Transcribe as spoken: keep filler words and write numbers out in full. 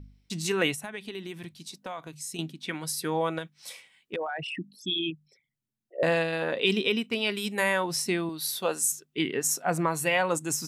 de ler, sabe aquele livro que te toca, que sim, que te emociona. Eu acho que eh, ele, ele tem ali, né, os seus, suas, e- as as mazelas da